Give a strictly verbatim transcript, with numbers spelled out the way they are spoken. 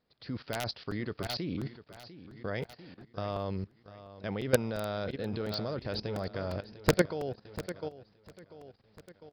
too fast for you to perceive, right? Um, and we even, uh, in doing some other testing, like uh, typical, typical, typical, typical.